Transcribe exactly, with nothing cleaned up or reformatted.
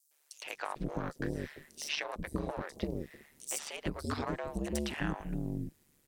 take off work, to show up at court, and say that Ricardo and the town